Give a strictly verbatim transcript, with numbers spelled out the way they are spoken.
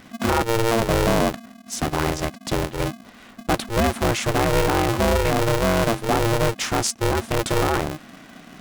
rather than on the Lord, said Isaac timidly. But wherefore should I rely wholly on the word of one who will trust nothing to mine?